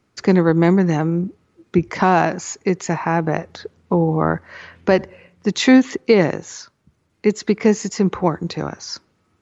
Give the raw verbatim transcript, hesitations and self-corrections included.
going to remember them because it's a habit, or, but the truth is, it's because it's important to us.